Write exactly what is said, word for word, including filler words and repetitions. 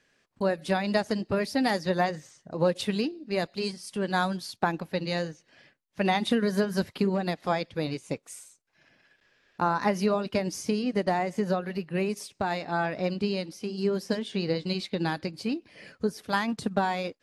who have joined us in person as well as virtually. We are pleased to announce Bank of India's financial results of Q one F Y twenty-six. Uh, as you all can see, the dais is already graced by our M D and C E O, Sir Shri Rajneesh Karnatak ji, who's flanked by